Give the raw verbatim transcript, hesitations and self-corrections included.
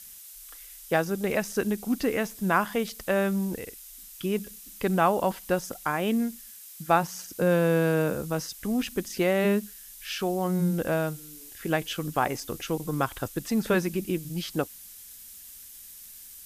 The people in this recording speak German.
Ja, so eine erste 'ne gute erste Nachricht, ähm, geht genau auf das ein, was äh, was du speziell schon, ähm, vielleicht schon weißt und schon gemacht hast, beziehungsweise geht eben nicht nur